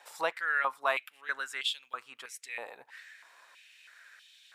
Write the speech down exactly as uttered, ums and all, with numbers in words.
flicker of, like, realization what he just did.